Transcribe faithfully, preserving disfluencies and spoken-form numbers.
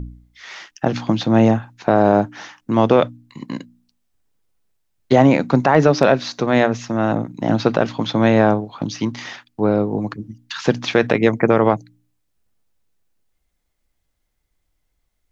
ألف وخمسمية. فالموضوع يعني كنت عايز أوصل ألف وستمية، بس ما يعني وصلت ألف وخمسمية وخمسين و- وما كملتش. خسرت شوية أيام كده ورا بعض.